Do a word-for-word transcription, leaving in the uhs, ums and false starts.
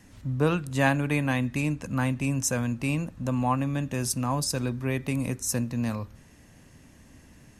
Built January nineteenth, nineteen seventeen, the monument is now celebrating its centennial.